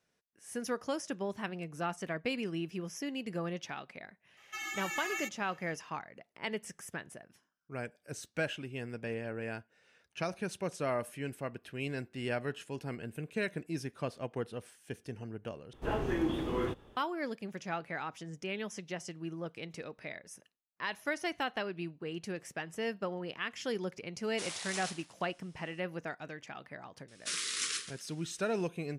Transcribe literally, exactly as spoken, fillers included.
Since we're close to both having exhausted our baby leave, he will soon need to go into childcare. Now, finding good childcare is hard, and it's expensive. Right, especially here in the Bay Area. Childcare spots are few and far between, and the average full-time infant care can easily cost upwards of fifteen hundred dollars. While we were looking for childcare options, Daniel suggested we look into au pairs. At first, I thought that would be way too expensive, but when we actually looked into it, it turned out to be quite competitive with our other childcare alternatives. Right, so we started looking in